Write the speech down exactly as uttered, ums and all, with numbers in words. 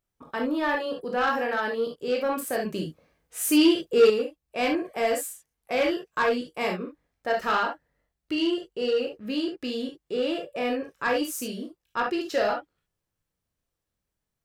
अन्यानि उदाहरणानि एवं सन्ति C A N S L I am तथा P A V P A N I C अपि च